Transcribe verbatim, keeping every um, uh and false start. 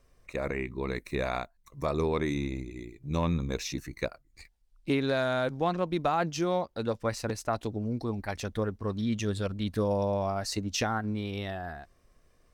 che ha regole, che ha valori non mercificabili. Il, il buon Roby Baggio, dopo essere stato comunque un calciatore prodigio, esordito a sedici anni, eh,